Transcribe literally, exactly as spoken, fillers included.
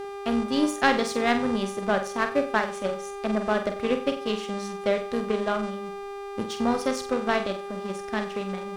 And these are the ceremonies about sacrifices and about the purifications thereto belonging, which Moses provided for his countrymen.